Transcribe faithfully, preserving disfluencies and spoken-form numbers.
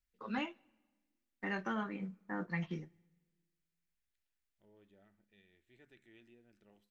comer, pero todo bien, todo tranquilo. Oh, ya. Eh, fíjate que hoy el día en el trabajo